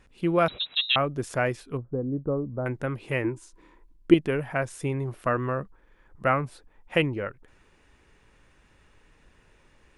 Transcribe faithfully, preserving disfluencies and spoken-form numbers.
He was about the size of the little bantam hens Peter has seen in Farmer Brown's henyard.